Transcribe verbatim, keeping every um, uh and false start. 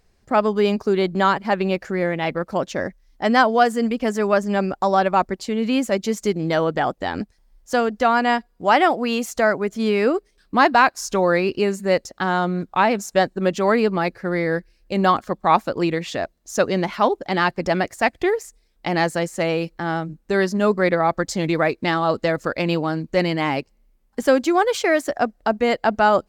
probably included not having a career in agriculture. And that wasn't because there wasn't a, a lot of opportunities. I just didn't know about them. So Donna, why don't we start with you? My backstory is that um, I have spent the majority of my career in not-for-profit leadership. So in the health and academic sectors. And as I say, um, there is no greater opportunity right now out there for anyone than in ag. So do you want to share us a, a bit about